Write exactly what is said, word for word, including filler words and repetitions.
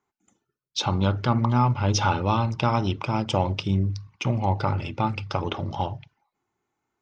尋日咁啱喺柴灣嘉業街撞見中學隔離班嘅舊同學